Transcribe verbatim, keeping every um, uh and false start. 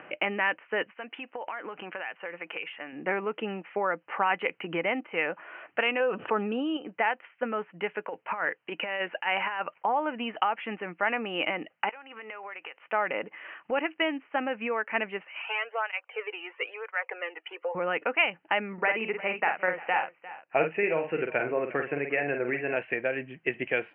And that's that some people aren't looking for that certification. They're looking for a project to get into. But I know for me, that's the most difficult part because I have all of these options in front of me and I don't even know where to get started. What have been some of your kind of just hands-on activities that you would recommend to people who are like, okay, I'm ready to take that first step? I would say it also depends on the person again. And the reason I say that is because